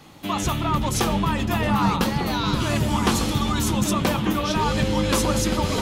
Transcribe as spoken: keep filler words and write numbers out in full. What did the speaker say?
Passa pra você uma ideia. Nem por isso tudo isso só quer piorar. Nem por isso esse novo